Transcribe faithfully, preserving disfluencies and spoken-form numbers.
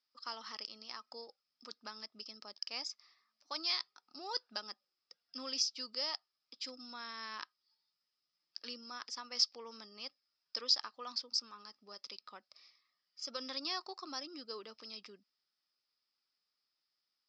kalau hari ini aku mood banget bikin podcast. Pokoknya mood banget. Nulis juga cuma lima sampai sepuluh menit, terus aku langsung semangat buat record. Sebenarnya aku kemarin juga udah punya judul